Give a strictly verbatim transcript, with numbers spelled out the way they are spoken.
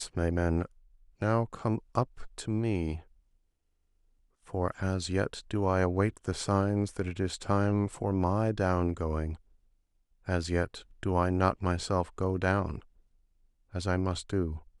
may men now come up to me, for as yet do I await the signs that it is time for my down-going. As yet do I not myself go down, as I must do